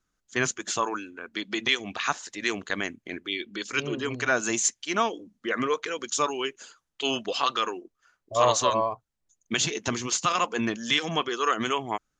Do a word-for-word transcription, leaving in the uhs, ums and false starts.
في ناس بيكسروا ال... ب- بايديهم، بحافة ايديهم كمان، يعني بي- بيفردوا ايديهم امم. كده زي سكينة وبيعملوها كده وبيكسروا ايه، طوب وحجر و- اه وخرسانة. اه. ماشي، انت مش مستغرب ان ليه هم بيقدروا يعملوها